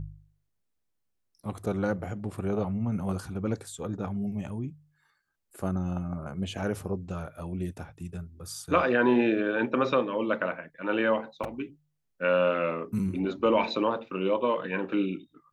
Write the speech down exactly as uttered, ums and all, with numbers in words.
اكتر لاعب بحبه في الرياضه عموما، هو خلي بالك السؤال ده عمومي قوي، فانا مش عارف ارد اقول ايه تحديدا بس. لا يعني، انت مثلا اقول لك على حاجه، انا ليا واحد صاحبي آه امم بالنسبه له احسن واحد في الرياضه، يعني في